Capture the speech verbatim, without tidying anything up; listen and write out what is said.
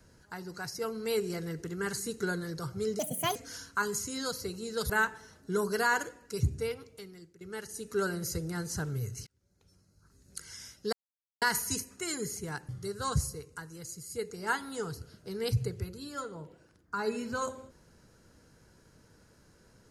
a educación media en el primer ciclo en el dos mil dieciséis han sido seguidos para lograr que estén en el primer ciclo de enseñanza media. La asistencia de doce a diecisiete años en este periodo ha ido